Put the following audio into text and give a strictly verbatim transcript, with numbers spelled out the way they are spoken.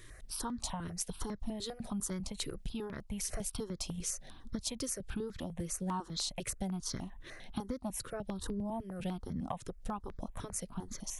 Sometimes the fair Persian consented to appear at these festivities, but she disapproved of this lavish expenditure, and did not scruple to warn Noureddin of the probable consequences.